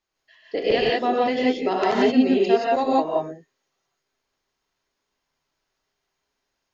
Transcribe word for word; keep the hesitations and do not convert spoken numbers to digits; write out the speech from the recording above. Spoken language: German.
der Erdoberfläche über einige Meter vorkommen.